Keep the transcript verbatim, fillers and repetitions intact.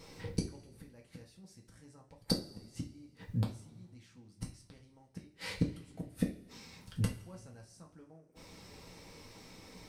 Et quand on fait de la création, c'est très important d'essayer, d'essayer des choses, d'expérimenter. Et tout ce qu'on fait, des fois, ça n'a simplement